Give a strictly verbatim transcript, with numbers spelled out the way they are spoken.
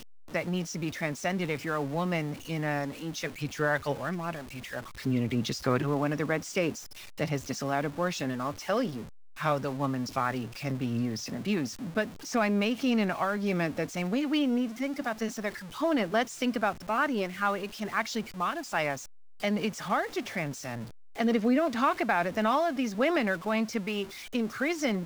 that needs to be transcended. If you're a woman in an ancient patriarchal or modern patriarchal community, just go to one of the red states that has disallowed abortion, and I'll tell you how the woman's body can be used and abused. But so I'm making an argument that's saying, we, we need to think about this other component. Let's think about the body and how it can actually commodify us. And it's hard to transcend. And that if we don't talk about it, then all of these women are going to be imprisoned